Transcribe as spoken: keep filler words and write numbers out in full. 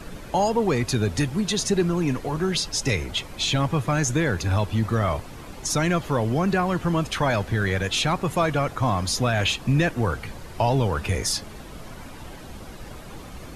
all the way to the did we just hit a million orders stage. Shopify's there to help you grow. Sign up for a one dollar per month trial period at shopify.com slash network, all lowercase.